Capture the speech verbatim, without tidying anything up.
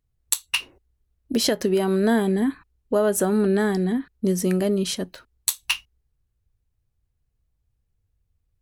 bishatu bya munaana wabazaho munaana nizinga n'ishatu.